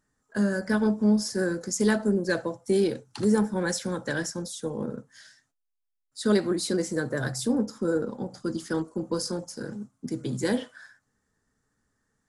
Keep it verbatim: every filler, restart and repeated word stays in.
euh, car on pense que cela peut nous apporter des informations intéressantes sur, euh, sur l'évolution de ces interactions entre, entre différentes composantes des paysages.